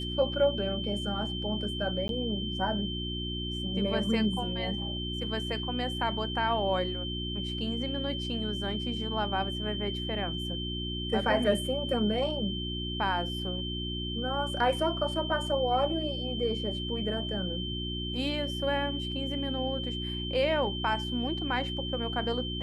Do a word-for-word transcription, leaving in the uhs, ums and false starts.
esse foi o problema, que são as pontas, tá bem, sabe? Assim, Se meio você, come... ruinzinha. Se você começar a botar óleo uns quinze minutinhos antes de lavar, você vai ver a diferença. Você Vai por faz mim. assim também? Passo. Nossa, aí só, só passa o óleo e, e deixa, tipo, hidratando. Isso é uns quinze minutos. Eu passo muito mais porque o meu cabelo